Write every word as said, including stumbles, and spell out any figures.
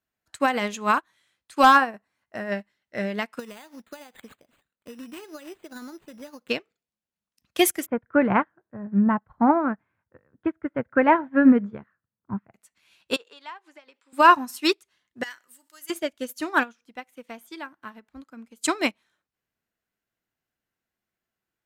toi la joie, toi euh, euh, la colère ou toi la tristesse. Et l'idée, vous voyez, c'est vraiment de se dire, ok, qu'est-ce que cette colère euh, m'apprend, euh, qu'est-ce que cette colère veut me dire, en fait. Et, et là, vous allez pouvoir ensuite ben, vous poser cette question. Alors, je ne vous dis pas que c'est facile hein, à répondre comme question, mais